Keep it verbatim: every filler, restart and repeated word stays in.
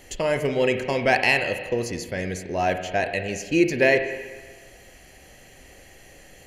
Time for Morning Combat and, of course, his famous live chat, and he's here today.